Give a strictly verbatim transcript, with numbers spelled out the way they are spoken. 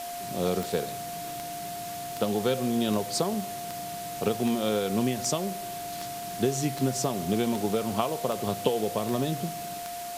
uh, referem. Então, o governo tinha opção, recom, uh, nomeação, designação, não é mesmo governo halo para o parlamento,